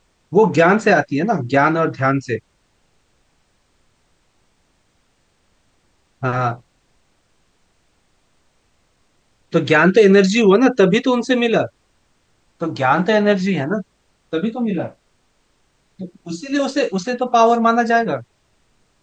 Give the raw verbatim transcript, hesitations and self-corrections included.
वो ज्ञान से आती है ना, ज्ञान और ध्यान से। हाँ, तो ज्ञान तो एनर्जी हुआ ना, तभी तो उनसे मिला। तो ज्ञान तो एनर्जी है ना, तभी तो मिला। तो इसीलिए उसे उसे तो पावर माना जाएगा।